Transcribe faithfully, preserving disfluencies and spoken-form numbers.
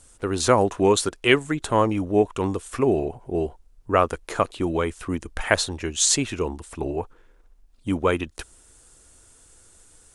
The result was that every time you walked on the floor, or rather cut your way through the passengers seated on the floor, you waited